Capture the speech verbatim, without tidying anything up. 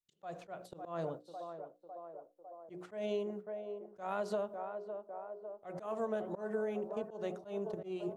by threats of violence. Ukraine, Gaza, our government murdering people they claim to be